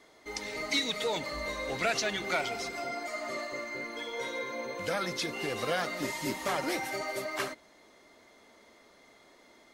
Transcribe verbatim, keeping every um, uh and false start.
I u tom obraćanju kaže se: da li ćete vratiti pare?